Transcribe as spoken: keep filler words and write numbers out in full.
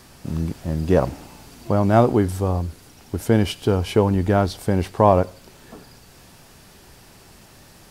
and, and get them. Well, now that we've um, we've finished uh, showing you guys the finished product,